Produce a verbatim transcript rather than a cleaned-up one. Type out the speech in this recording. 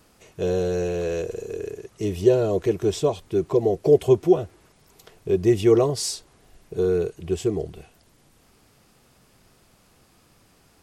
euh, et vient en quelque sorte comme en contrepoint euh, des violences euh, de ce monde.